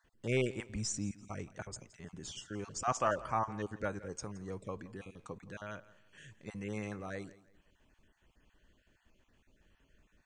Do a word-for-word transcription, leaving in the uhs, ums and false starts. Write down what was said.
and N B C. Like, I was like, damn, this is real. So I started calling everybody, like, telling them, yo, Kobe died, Kobe died. And then, like,